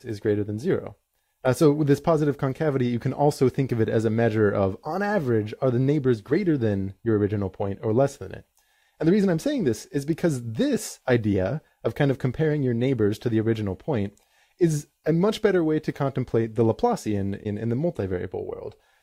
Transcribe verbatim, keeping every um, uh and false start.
is greater than zero. Uh, so with this positive concavity, you can also think of it as a measure of, on average, are the neighbors greater than your original point or less than it? And the reason I'm saying this is because this idea of kind of comparing your neighbors to the original point is a much better way to contemplate the Laplacian in, in the multivariable world.